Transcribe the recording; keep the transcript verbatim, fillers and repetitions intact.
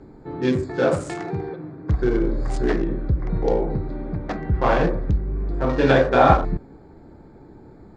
It's just two, three, four, five, something like that.